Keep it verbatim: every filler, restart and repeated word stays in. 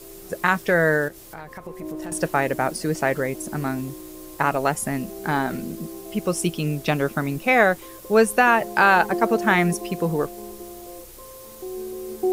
after a couple of people testified about suicide rates among adolescent um, people seeking gender-affirming care, was that uh, a couple times people who were